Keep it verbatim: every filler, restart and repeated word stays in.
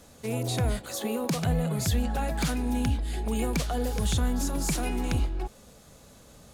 nature. Cause we all got a little sweet like honey. We all got a little shine so sunny.